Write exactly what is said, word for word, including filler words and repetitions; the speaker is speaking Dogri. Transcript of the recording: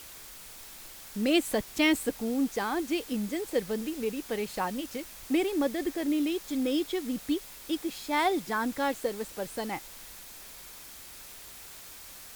में सच्चैं सकून च आं जे इंजन सरबंधी मेरी परेशानी च मेरी मदद करने लेई चेन्नई च वीपी इक शैल जानकार सर्विस पर्सन ऐ।